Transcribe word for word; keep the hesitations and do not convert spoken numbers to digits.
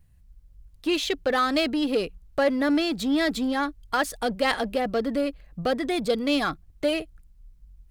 किश पराने बी हे पर नमें जि'यां जि'यां अस अग्गै अग्गै बधदे बधदे जन्ने आं ते